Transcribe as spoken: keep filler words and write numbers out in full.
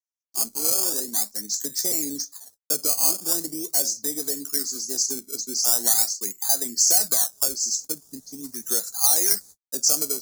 um, politically now things could change, that there aren't going to be as big of increases this as we saw last week. Having said that, prices could continue to drift higher, and some of those